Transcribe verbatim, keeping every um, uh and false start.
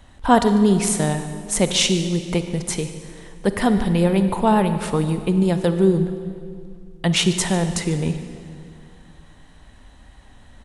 "Pardon me, sir," said she with dignity. "The company are inquiring for you in the other room." And she turned to me.